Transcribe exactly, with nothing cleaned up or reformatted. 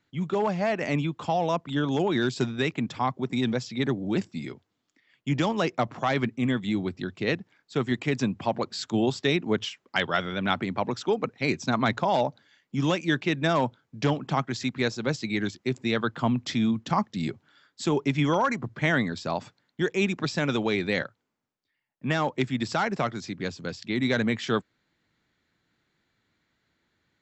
you go ahead and you call up your lawyer so that they can talk with the investigator with you. You don't like a private interview with your kid. So if your kid's in public school state, which I'd rather them not be in public school, but hey, it's not my call. You let your kid know, don't talk to C P S investigators if they ever come to talk to you. So if you're already preparing yourself, you're eighty percent of the way there. Now, if you decide to talk to the C P S investigator, you got to make sure